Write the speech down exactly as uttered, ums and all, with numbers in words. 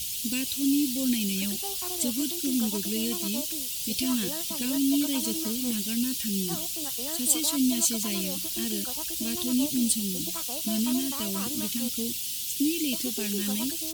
बाथ'नि बरनायनायाव जोबोद गोहोम गोग्लैयो दि बिथाङा गावनि रायजोखौ नागारना थाङो, सासे सन्यासि जायो आरो बाथ'नि उनसङो, मानोना दाउआ बिथांखौ स्नि लैथो बारनानै